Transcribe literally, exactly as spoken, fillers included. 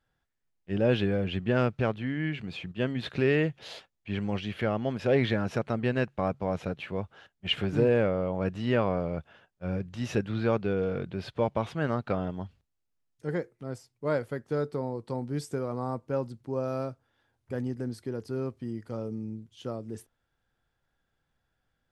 Et là, j'ai euh, j'ai bien perdu, je me suis bien musclé, puis je mange différemment. Mais c'est vrai que j'ai un certain bien-être par rapport à ça, tu vois. Mais je faisais, Hmm. euh, on va dire, euh, euh, dix à douze heures de, de sport par semaine, hein, quand même, hein. OK, nice. Ouais, fait que toi, ton, ton but, c'était vraiment perdre du poids, gagner de la musculature, puis comme genre de l'esthétique.